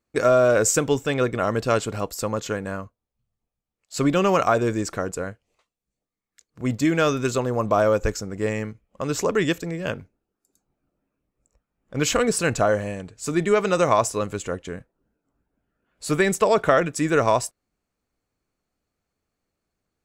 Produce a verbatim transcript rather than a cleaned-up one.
Uh, a simple thing like an Armitage would help so much right now. So we don't know what either of these cards are. We do know that there's only one Bioethics in the game. On the Celebrity Gifting again. And they're showing us their entire hand. So they do have another hostile infrastructure. So they install a card, it's either a hostile